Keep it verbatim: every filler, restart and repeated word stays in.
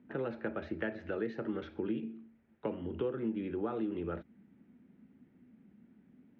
que les capacitats de l'ésser masculí com motor individual i universal.